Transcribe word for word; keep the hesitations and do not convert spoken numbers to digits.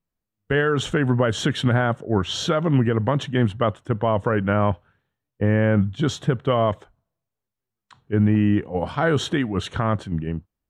Bears favored by six and a half or seven. We got a bunch of games about to tip off right now. And just tipped off in the Ohio State-Wisconsin game.